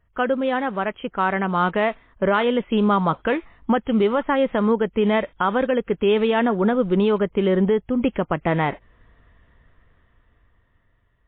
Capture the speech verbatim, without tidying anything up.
கடுமையான வறட்சி காரணமாக ராயலசீமா மக்கள் மற்றும் விவசாய சமூகத்தினர் அவர்களுக்கு தேவையான உணவு விநியோகத்திலிருந்து துண்டிக்கப்பட்டனர்.